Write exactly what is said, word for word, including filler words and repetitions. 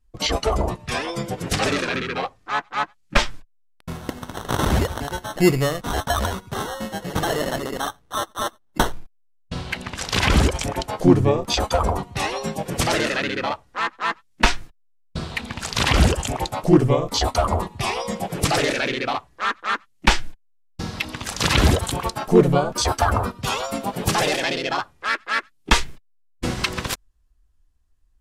Kurwa. Kurwa. Kurwa. Kurwa.